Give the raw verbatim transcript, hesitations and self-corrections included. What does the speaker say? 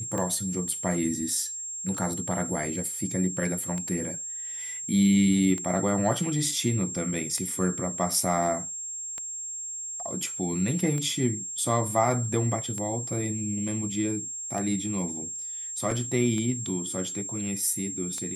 próximo de outros países. No caso do Paraguai, já fica ali perto da fronteira. E Paraguai é um ótimo destino também, se for para passar, tipo, nem que a gente só vá, dê um bate-volta e no mesmo dia tá ali de novo. Só de ter ido, só de ter conhecido, seria